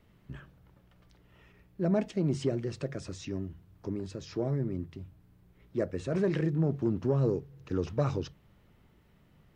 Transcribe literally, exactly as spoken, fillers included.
No. La marcha inicial de esta casación comienza suavemente y a pesar del ritmo puntuado de los bajos